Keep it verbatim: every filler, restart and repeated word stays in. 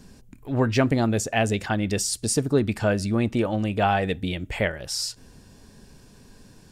we're jumping on this as a Kanye diss specifically because you ain't the only guy that be in Paris.